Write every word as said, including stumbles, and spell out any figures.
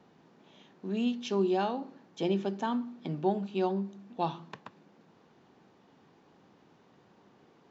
Wee Cho Yaw, Jennifer Tham and Bong Hiong Hwa